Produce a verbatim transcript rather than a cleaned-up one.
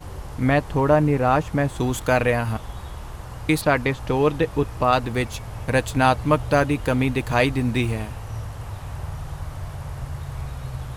ਮੈਂ ਥੋੜ੍ਹਾ ਨਿਰਾਸ਼ ਮਹਿਸੂਸ ਕਰ ਰਿਹਾ ਹਾਂ ਕਿ ਸਾਡੇ ਸਟੋਰ ਦੇ ਉਤਪਾਦ ਵਿੱਚ ਰਚਨਾਤਮਕਤਾ ਦੀ ਕਮੀ ਦਿਖਾਈ ਦਿੰਦੀ ਹੈ।